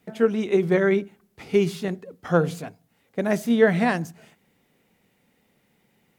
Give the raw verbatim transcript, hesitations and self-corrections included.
Actually, a very patient person. Can I see your hands?